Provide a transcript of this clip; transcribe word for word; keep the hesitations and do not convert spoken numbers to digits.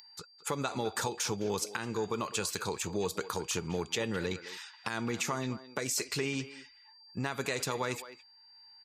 from that more culture wars angle, but not just the culture wars, but culture more generally. And we try and basically navigate our way